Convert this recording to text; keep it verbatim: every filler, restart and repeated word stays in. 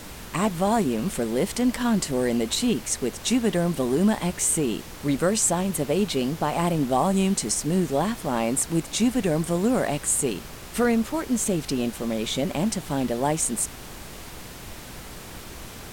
Add volume for lift and contour in the cheeks with Juvederm Voluma X C. Reverse signs of aging by adding volume to smooth laugh lines with Juvederm Volure X C. For important safety information and to find a licensed